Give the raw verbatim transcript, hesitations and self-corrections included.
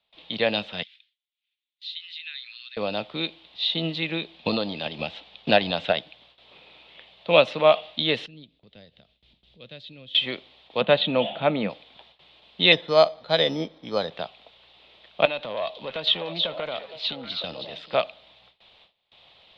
いらなさい。信じないものではなく、信じるものになります。なりなさい。トマスはイエスに答えた。私の主、私の神よ。イエスは彼に言われた。あなたは私を見たから信じたのですか？